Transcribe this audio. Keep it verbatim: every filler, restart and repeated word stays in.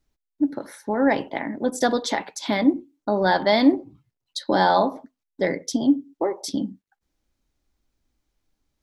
I'm gonna put four right there. Let's double check. ten, eleven, twelve, thirteen, fourteen.